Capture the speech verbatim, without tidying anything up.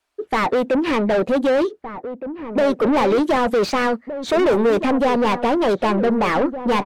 và uy tín hàng đầu thế giới. Đây cũng là lý do vì sao số lượng người tham gia nhà cái ngày càng đông đảo. Nhà